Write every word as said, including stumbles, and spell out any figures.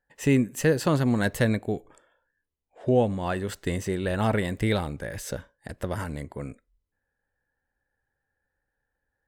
Siin, se, se on semmoinen, että sen niin kuin huomaa justiin silleen arjen tilanteessa, että vähän niin kuin